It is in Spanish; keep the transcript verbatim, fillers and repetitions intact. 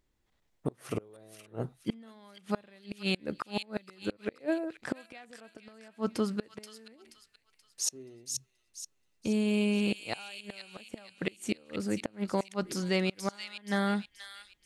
Uf, re bueno. No, y fue re lindo, como ver eso, re- como que hace rato no había fotos be- de bebé. Sí. Eh, ay, no, demasiado precioso. Y también como fotos de mi hermana.